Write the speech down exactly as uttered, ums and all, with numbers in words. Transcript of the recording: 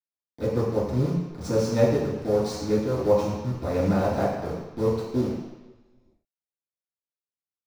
April fourteenth, assassinated at Ford's Theater, Washington by a mad actor, Wilt Booth.